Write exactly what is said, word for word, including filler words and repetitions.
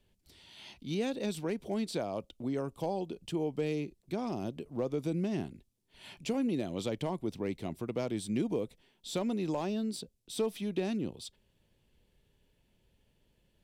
Yet, as Ray points out, we are called to obey God rather than man. Join me now as I talk with Ray Comfort about his new book, So Many Lions, So Few Daniels.